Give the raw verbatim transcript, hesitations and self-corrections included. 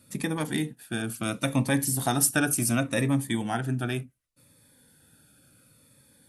انت كده بقى في ايه، في في اتاك اون تايتنز خلاص ثلاث سيزونات تقريبا في يوم، عارف انت ليه؟